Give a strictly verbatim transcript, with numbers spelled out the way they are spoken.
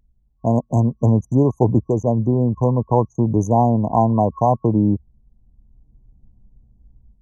And, and, and it's beautiful because I'm doing permaculture design on my property